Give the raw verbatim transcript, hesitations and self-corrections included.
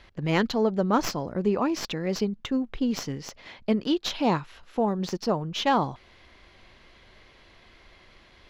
The mantle of the mussel or the oyster is in two pieces, and each half forms its own shell.